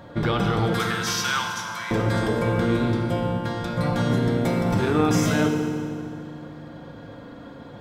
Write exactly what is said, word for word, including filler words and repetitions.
God Jehovah himself told me. Then I said,